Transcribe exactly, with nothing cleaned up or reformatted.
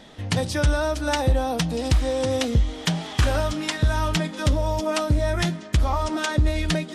Let your love light up this day. Love me loud, make the whole world hear it. Call my name, make